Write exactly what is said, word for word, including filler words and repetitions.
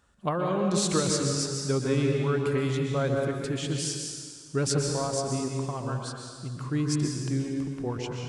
Our own distresses, though they were occasioned by the fictitious reciprocity of commerce, increased in due proportion.